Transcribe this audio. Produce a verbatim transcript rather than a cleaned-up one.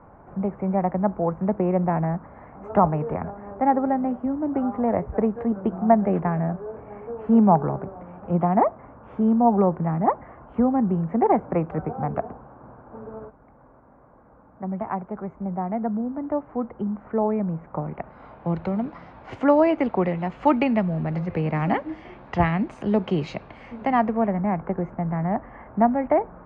Exchange നടക്കുന്ന പോർസിൻ്റെ പേരെന്താണ്? സ്റ്റൊമേറ്റയാണ്. Then അതുപോലെ തന്നെ ഹ്യൂമൻ ബീങ്സിലെ റെസ്പിറേറ്ററി പിഗ്മെൻ്റ് ഏതാണ്? ഹീമോഗ്ലോബിൻ. ഏതാണ്? ഹീമോഗ്ലോബിനാണ് ഹ്യൂമൻ ബീങ്സിൻ്റെ റെസ്പിറേറ്ററി പിഗ്മെൻ്റ്. നമ്മുടെ അടുത്ത ക്വസ്റ്റ്യൻ എന്താണ്? The movement of food in phloem is called. ഓർത്തോണം, ഫ്ലോയത്തിൽ കൂടെയുള്ള ഫുഡിൻ്റെ മൂവ്മെൻറ്റിൻ്റെ പേരാണ് ട്രാൻസ്ലൊക്കേഷൻ. ദെൻ അതുപോലെ തന്നെ അടുത്ത ക്വസ്റ്റ്യൻ എന്താണ്? നമ്മളുടെ